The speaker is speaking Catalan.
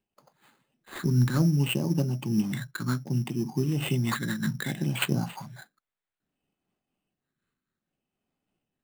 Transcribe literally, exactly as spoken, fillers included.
Fundar un museu d'anatomia que va contribuir a fer més gran encara la seva fama.